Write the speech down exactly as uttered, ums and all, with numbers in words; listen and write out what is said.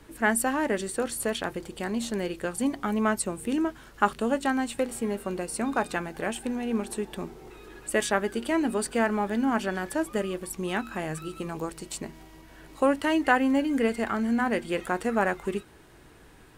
Ֆրանսահայ ռեժիսոր Սերժ Ավետիքյանի «Շների կղզին» անիմացիոն ֆիլմը հաղթող է ճանաչվել Սինեֆոնդասիոն կարճամետրաժ ֆիլմերի մրցույթում։ Սերժ Ավետիքյանը ոսկե արմավենու արժանացած դեռևս միակ հայ ազգի կինոգործիչն է։ Խորհրդային տարիներին գրեթե անհնար էր երկաթե վարագույրի